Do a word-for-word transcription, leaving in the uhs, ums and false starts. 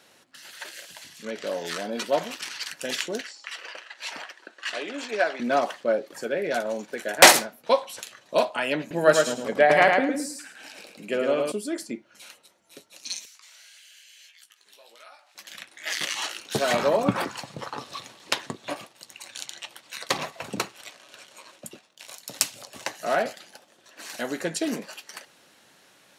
Make a one-inch bubble, French twist. I usually have enough, but today I don't think I have enough. Oops! Oh, I am professional. If that happens, get another two sixty. Try it off. All right, and we continue.